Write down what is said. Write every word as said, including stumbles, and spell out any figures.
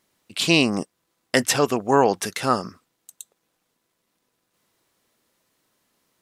king until the world to come.